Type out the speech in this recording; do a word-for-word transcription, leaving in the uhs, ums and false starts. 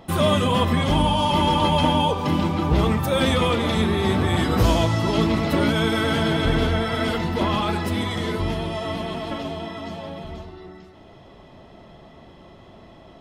Sono più con te, io li rivivrò con te, partirò.